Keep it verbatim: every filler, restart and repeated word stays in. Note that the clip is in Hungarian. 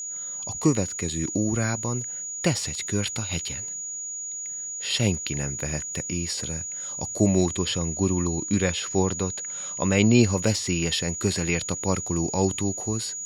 A következő órában tesz egy kört a hegyen. Senki nem vehette észre a komótosan guruló üres Fordot, amely néha veszélyesen közel ért a parkoló autókhoz,